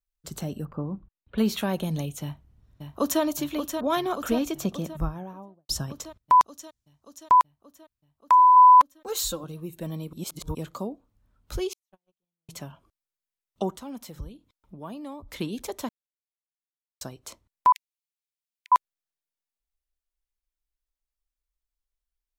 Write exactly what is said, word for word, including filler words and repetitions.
to take your call. Please try again later. Alternatively, Alter- why not create a ticket Alter- via our website? Alter- Alter- Alter- We're sorry we've been unable to take your call. Please try again later. Alternatively, why not create a ticket via our website?